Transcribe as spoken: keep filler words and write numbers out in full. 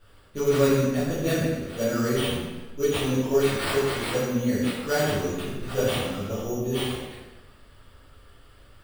It was like an epidemic of veneration, which in the course of six or seven years gradually took possession of the whole district.